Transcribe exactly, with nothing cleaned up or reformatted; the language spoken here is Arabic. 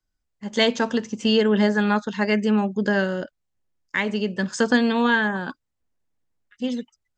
هتلاقي شوكليت كتير والهيزل نات والحاجات دي موجودة عادي جدا، خاصة ان هو مفيش.